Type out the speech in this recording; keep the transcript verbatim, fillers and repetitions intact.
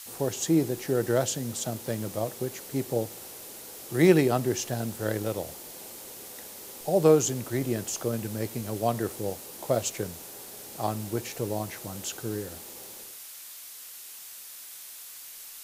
foresee that you're addressing something about which people really understand very little. All those ingredients go into making a wonderful question on which to launch one's career.